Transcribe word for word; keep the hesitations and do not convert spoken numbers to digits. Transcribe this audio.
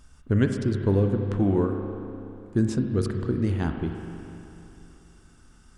Amidst his beloved poor, Vincent was completely happy.